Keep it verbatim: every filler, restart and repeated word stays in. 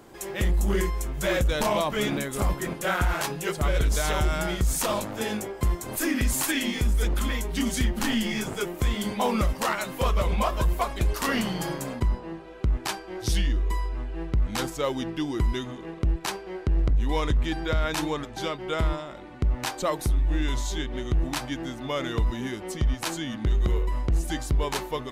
And quit that, that bumping, bumping talking down. You talking better down. Show me something. T D C is the click, U G P is the theme. On the grind for the motherfucking cream. Yeah, and that's how we do it, nigga. You wanna get down, you wanna jump down, talk some real shit, nigga. We get this money over here, T D C, nigga. Six motherfuckers.